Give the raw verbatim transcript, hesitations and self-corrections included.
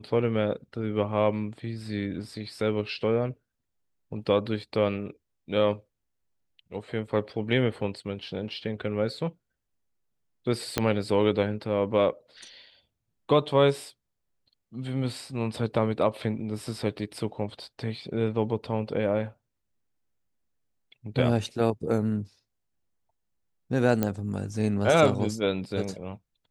Kontrolle mehr darüber haben, wie sie sich selber steuern und dadurch dann, ja, auf jeden Fall Probleme für uns Menschen entstehen können, weißt du? Das ist so meine Sorge dahinter, aber Gott weiß, wir müssen uns halt damit abfinden. Das ist halt die Zukunft, Tech, äh, Roboter und A I. Und ja, Ja, ich glaube, ähm, wir werden einfach mal sehen, was ja, wir daraus werden sehen, wird. genau.